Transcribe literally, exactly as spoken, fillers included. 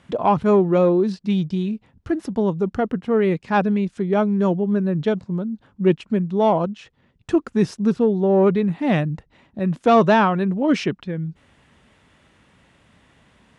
Otto Rose, D D, principal of the Preparatory Academy for Young Noblemen and Gentlemen, Richmond Lodge, took this little lord in hand, and fell down and worshipped him.